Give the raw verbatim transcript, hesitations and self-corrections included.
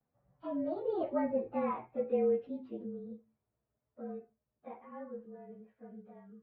And maybe it wasn't that that they were teaching me, but that I was learning from them.